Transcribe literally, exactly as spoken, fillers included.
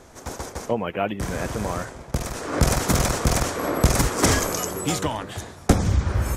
Oh my god, he's using an S M R. He's gone.